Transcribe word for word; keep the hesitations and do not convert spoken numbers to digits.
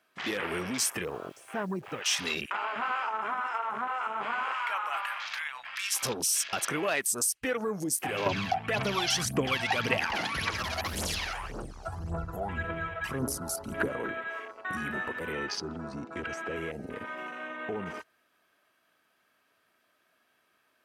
Первый выстрел самый точный. Кабак Drill Pistols открывается с первым выстрелом пятого и шестого декабря. Он французский король. Ему покоряются люди и расстояние. Он